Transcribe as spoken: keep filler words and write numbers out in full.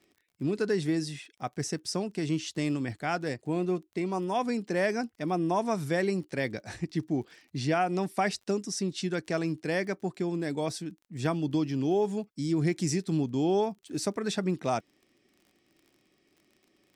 E muitas das vezes a percepção que a gente tem no mercado é quando tem uma nova entrega, é uma nova velha entrega. Tipo, já não faz tanto sentido aquela entrega porque o negócio já mudou de novo e o requisito mudou. Só para deixar bem claro.